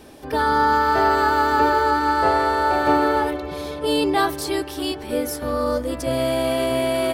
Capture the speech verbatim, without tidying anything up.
God, enough to keep his holy day.